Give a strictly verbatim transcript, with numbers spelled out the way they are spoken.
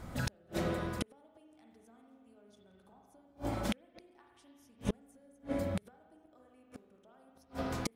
developing and designing the original concept, directing action sequences, developing early prototypes,